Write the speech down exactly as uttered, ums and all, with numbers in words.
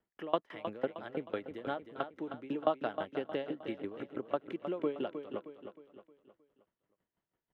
Cloth हँगर आणि बैद्यनाथ नागपूर बिल्वा कानाचे तेल डिलिव्हर करपाक कितलो वेळ लागतलो?